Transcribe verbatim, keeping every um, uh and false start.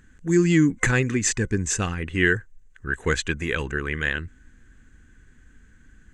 "Will you kindly step inside here?" requested the elderly man.